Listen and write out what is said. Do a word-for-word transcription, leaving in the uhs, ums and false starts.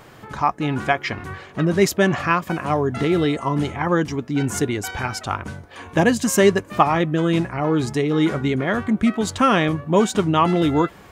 caught the infection, and that they spend half an hour daily on the average with the insidious pastime. That is to say that five million hours daily of the American people's time, most of nominally working